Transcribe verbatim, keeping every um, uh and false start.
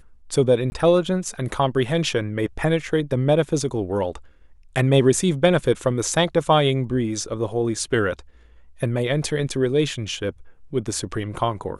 so that intelligence and comprehension may penetrate the metaphysical world, and may receive benefit from the sanctifying breeze of the Holy Spirit, and may enter into relationship with the Supreme Concord.